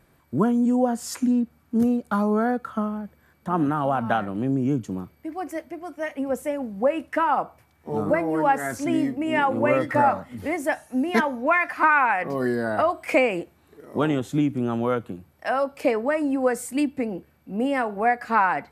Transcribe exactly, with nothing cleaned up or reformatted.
When you are asleep, me, I work hard. Tam now what that no me me juma. People people that he was saying wake up. Oh, when you are asleep, me I wake up. This me I work hard. Oh yeah. Okay. When you're sleeping, I'm working. Okay, when you are sleeping, me I work hard.